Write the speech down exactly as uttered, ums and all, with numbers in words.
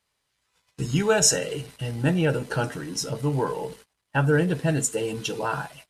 The U S A and many other countries of the world have their Independence Day in July.